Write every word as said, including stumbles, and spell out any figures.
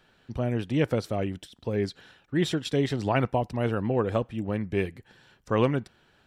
Planners, D F S value plays, research stations, lineup optimizer, and more to help you win big. For a limited